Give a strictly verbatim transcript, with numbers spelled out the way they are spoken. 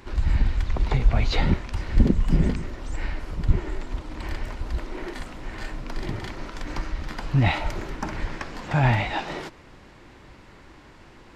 Tutaj pójdzie. Nie. Fajnie.